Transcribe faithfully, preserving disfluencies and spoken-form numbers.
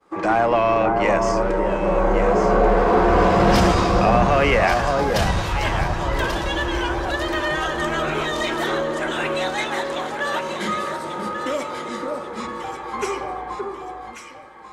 Dialogue, yes. Yes. Oh, yeah. Oh, yeah.